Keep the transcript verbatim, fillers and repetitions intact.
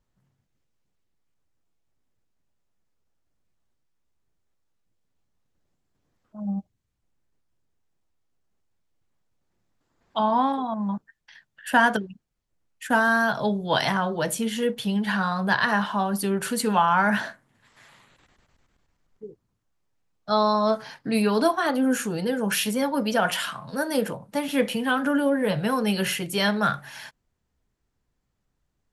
嗯，哦，刷抖音刷呃我呀，我其实平常的爱好就是出去玩儿。呃，旅游的话就是属于那种时间会比较长的那种，但是平常周六日也没有那个时间嘛。